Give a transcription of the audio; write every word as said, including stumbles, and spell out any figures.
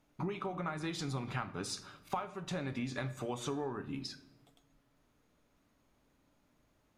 Greek organizations on campus, five fraternities and four sororities.